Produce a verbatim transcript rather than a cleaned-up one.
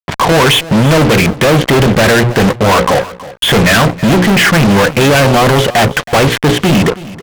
Of course, nobody does data better than Oracle. So now you can train your A I models at twice the speed